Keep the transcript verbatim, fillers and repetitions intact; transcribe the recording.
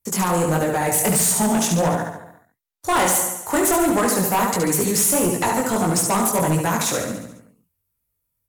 Italian leather bags, and so much more. Plus, Quince only works with factories that use safe, ethical, and responsible manufacturing.